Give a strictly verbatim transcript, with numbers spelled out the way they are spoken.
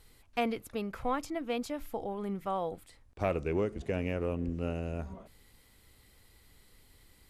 And it's been quite an adventure for all involved. Part of their work is going out on uh,